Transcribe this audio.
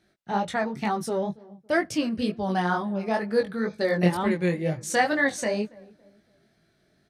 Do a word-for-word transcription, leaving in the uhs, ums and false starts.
uh, tribal council. thirteen people now. We got a good group there now. That's pretty big, yeah. Seven are safe.